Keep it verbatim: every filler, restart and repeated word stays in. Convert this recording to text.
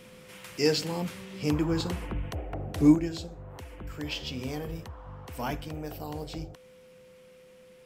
Islam, Hinduism, Buddhism, Christianity, Viking mythology,